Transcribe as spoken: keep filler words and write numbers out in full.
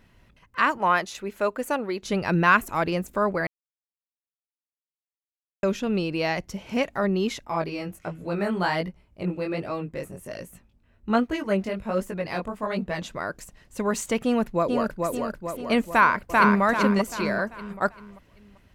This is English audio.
At launch, we focus on reaching a mass audience for awareness on social media to hit our niche audience of women-led and women-owned businesses. Monthly LinkedIn posts have been outperforming benchmarks, so we're sticking with what works. What works. What works. In fact, in March of this year, our